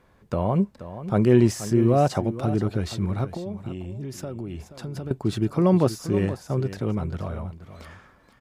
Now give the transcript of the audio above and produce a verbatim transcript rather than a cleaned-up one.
반겔리스와 작업하기로 결심을 하고 이 천사백구십이 컬럼버스의 사운드 트랙을 만들어요.